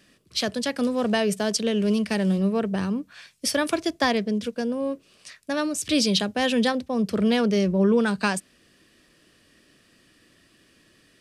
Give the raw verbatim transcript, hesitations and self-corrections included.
Și atunci când nu vorbeau, existau acele luni în care noi nu vorbeam, eu suram foarte tare pentru că nu aveam un sprijin și apoi ajungeam după un turneu de o lună acasă.